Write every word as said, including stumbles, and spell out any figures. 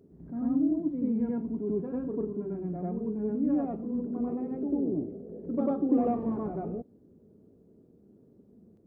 Kamu sih yang putuskan pertunangan kamu dengan dia sebelum kemalangan itu. Sebab itulah mama kamu